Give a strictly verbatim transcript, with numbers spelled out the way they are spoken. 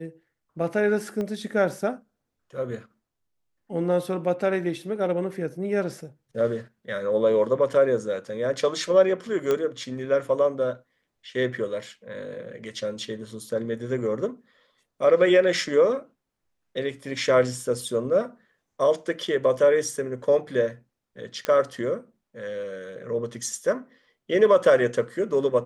bataryada sıkıntı çıkarsa tabii. Ondan sonra batarya değiştirmek arabanın fiyatının yarısı. Tabii. Yani olay orada batarya zaten. Yani çalışmalar yapılıyor, görüyorum. Çinliler falan da şey yapıyorlar. Ee, geçen şeyde sosyal medyada gördüm. Araba yanaşıyor elektrik şarj istasyonuna. Alttaki batarya sistemini komple e, çıkartıyor. E, robotik sistem. Yeni batarya takıyor. Dolu batarya.